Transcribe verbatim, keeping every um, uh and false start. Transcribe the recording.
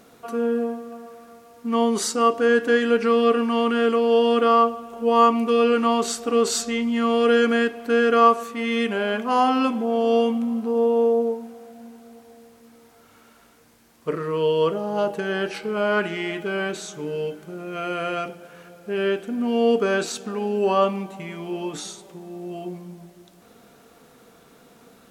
Non sapete il giorno né l'ora quando il nostro Signore metterà fine al mondo. Rorate celide super, et nubes pluant iustum.